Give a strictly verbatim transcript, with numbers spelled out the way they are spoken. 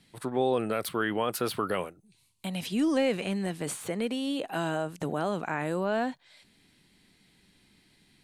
comfortable and that's where he wants us, we're going. And if you live in the vicinity of the Well of Iowa,